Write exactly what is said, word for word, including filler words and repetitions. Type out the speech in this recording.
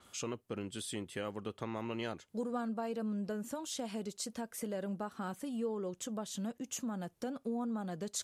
Şonyp birinji sentýabrda tamamlanýar. Gurban bayramyndan soň şäher içi taksileriň bahasy ýolagçy başyna üç manatdan on manata